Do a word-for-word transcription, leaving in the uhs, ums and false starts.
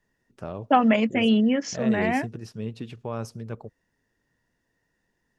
e tal. Também E, tem isso, é, e aí né? simplesmente, tipo, as minas